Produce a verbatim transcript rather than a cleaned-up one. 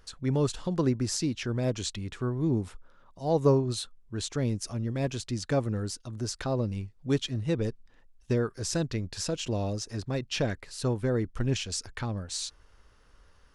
we most humbly beseech your majesty to remove all those restraints on your majesty's governors of this colony which inhibit their assenting to such laws as might check so very pernicious a commerce.